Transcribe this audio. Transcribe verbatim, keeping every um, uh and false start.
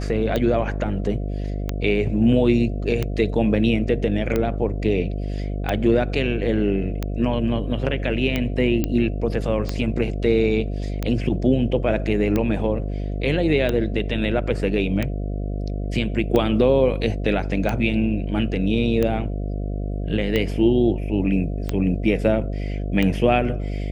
se ayuda bastante. Es muy este, conveniente tenerla porque ayuda a que el, el no, no, no se recaliente y, y el procesador siempre esté en su punto para que dé lo mejor. Es la idea de, de tener la P C gamer, siempre y cuando este, las tengas bien mantenidas, le des su, su, lim, su limpieza mensual.